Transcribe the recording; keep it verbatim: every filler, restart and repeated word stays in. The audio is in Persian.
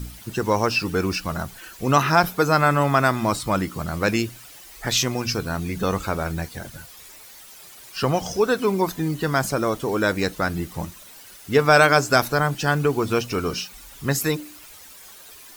که باهاش روبروش کنم، اونا حرف بزنن و منم ماسمالی کنم، ولی پشیمون شدم لیدا رو خبر نکردم. شما خودتون گفتین که مسئلات اولویت بندی کن. یه ورق از دفترم کند و گذاشت جلوش، مثل این